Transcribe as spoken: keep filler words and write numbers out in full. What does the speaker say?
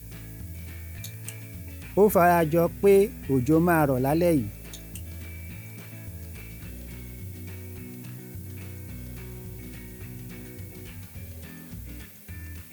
ó farajọ pé òjò máa rọ̀ lálẹ́ yìí.